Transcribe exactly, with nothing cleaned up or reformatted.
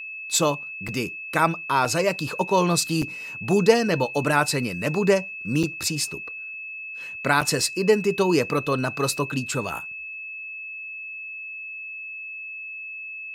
Co, kdy, kam a za jakých okolností bude nebo obráceně nebude mít přístup. Práce s identitou je proto naprosto klíčová.